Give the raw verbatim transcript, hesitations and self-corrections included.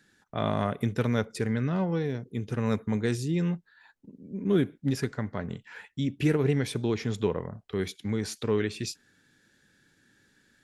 а, интернет-терминалы, интернет-магазин, ну и несколько компаний. И первое время все было очень здорово. То есть мы строили систему.